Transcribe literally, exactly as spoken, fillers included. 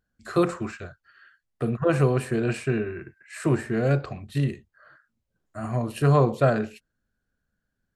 理科出身，本科时候学的是数学统计，然后之后在